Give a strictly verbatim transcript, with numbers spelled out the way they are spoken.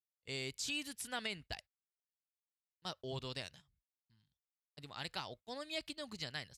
えー、チーズツナ明太。まあ、王道だよな。うん。でもあれか、お好み焼きの具じゃないの。